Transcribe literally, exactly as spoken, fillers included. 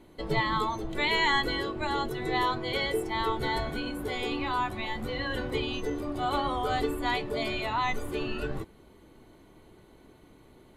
Down the brand new roads around this town, at least they are brand new to me. Oh, what a sight they are to see.